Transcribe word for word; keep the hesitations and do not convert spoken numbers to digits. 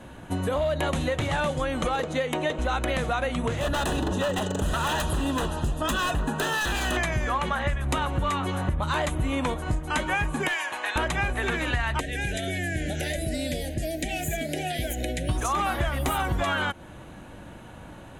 The whole level living out when Roger, you get dropping and Robert, you will end up in jail. My eyes demon, my eyes demon. All my heavy pop, my eyes demon. I can see, I can see, I can see. My eyes demon. All my heavy pop.